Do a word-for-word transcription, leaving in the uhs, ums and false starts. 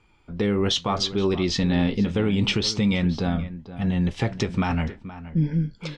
their responsibilities in a in a very interesting and um, and an effective manner. Mm-hmm.